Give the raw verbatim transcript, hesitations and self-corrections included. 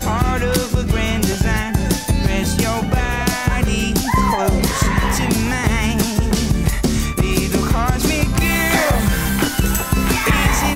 part of a grand design. Press your body close to mine. Little cosmic girl, is it